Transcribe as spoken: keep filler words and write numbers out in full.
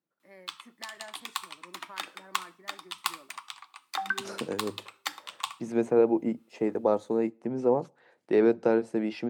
e, Türklerden seçmiyorlar. Onu partiler markiler götürüyorlar. Evet. Biz mesela bu şeyde Barcelona'ya gittiğimiz zaman devlet dairesinde bir işimiz